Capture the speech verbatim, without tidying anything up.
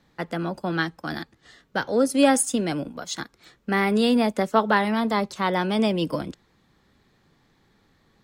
ما کمک کنن و عضوی از تیممون باشن. معنی این اتفاق برای من در کلمه نمی گنجه.